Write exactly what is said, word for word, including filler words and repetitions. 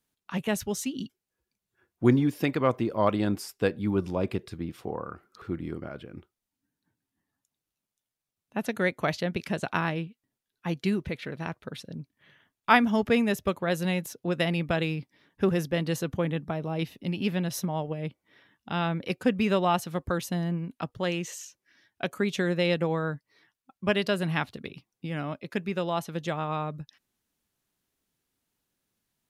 I guess we'll see. When you think about the audience that you would like it to be for, who do you imagine? That's a great question because I I do picture that person. I'm hoping this book resonates with anybody who has been disappointed by life in even a small way. Um, it could be the loss of a person, a place, a creature they adore, but it doesn't have to be. You know, it could be the loss of a job.